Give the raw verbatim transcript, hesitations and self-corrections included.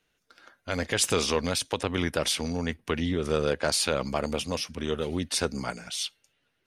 En aquestes zones pot habilitar-se un únic període de caça amb armes no superior a huit setmanes.